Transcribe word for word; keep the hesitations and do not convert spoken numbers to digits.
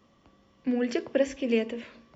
мультик про скелетов